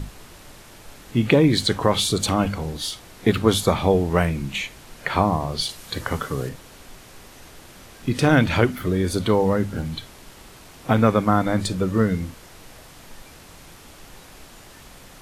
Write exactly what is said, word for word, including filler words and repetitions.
He gazed across the titles. It was the whole range, cars to cookery. He turned hopefully as the door opened. Another man entered the room.